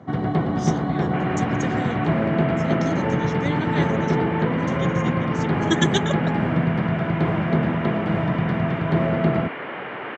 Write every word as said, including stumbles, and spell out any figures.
サビはめちゃくちゃ速い。それ聞いた時光の速さでしょって時に設定しよう。